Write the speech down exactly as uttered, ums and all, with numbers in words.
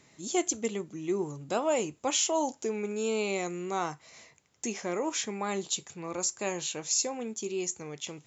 Я тебя люблю, давай, пошел ты мне на. Ты хороший мальчик, но расскажешь о всем интересном, о чем